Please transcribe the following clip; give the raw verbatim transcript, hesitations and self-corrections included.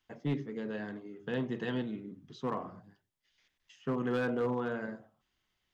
خفيفة كده يعني، فاهم، تتعمل بسرعة. الشغل بقى اللي هو